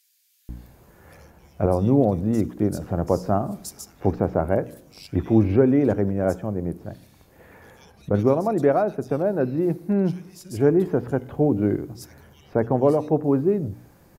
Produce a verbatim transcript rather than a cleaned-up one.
Alors nous, on dit, écoutez, ça n'a pas de sens, il faut que ça s'arrête, il faut geler la rémunération des médecins. Ben, le gouvernement libéral, cette semaine, a dit, hum, geler, ce serait trop dur. C'est qu'on va leur proposer